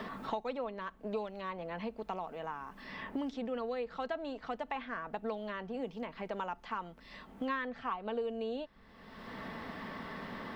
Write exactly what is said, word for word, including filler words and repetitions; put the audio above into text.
เขาก็โยนนะโยนงานอย่างนั้นให้กูตลอดเวลามึงคิดดูนะเว้ยเขาจะมีเขาจะไปหาแบบโรงงานที่อื่นที่ไหนใครจะมารับทำงานขายมะรืนนี้